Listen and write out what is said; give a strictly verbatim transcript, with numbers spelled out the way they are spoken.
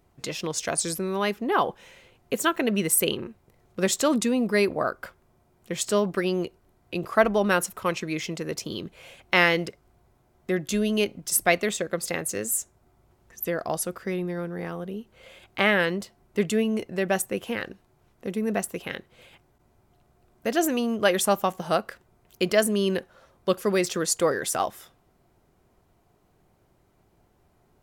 additional stressors in their life? No, it's not going to be the same. But they're still doing great work. They're still bringing incredible amounts of contribution to the team. And they're doing it despite their circumstances, because they're also creating their own reality. And they're doing their best they can. They're doing the best they can. That doesn't mean let yourself off the hook. It does mean look for ways to restore yourself.